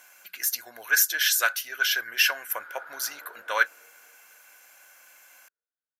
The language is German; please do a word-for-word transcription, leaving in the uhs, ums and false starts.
ist die humoristisch-satirische Mischung von Popmusik und Deutsch